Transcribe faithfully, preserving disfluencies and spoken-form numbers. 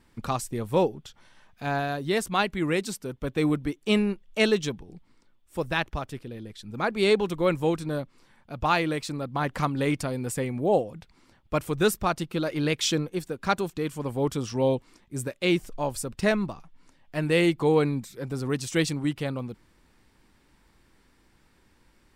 and cast their vote, uh, yes, might be registered, but they would be ineligible for that particular election. They might be able to go and vote in a, a by-election that might come later in the same ward, but for this particular election, if the cutoff date for the voters' roll is the eighth of September, and they go and, and there's a registration weekend on the